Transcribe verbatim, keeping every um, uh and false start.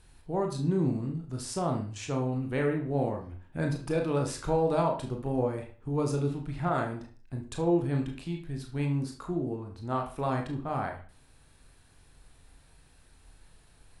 Towards noon the sun shone very warm, and Daedalus called out to the boy, who was a little behind, and told him to keep his wings cool and not fly too high.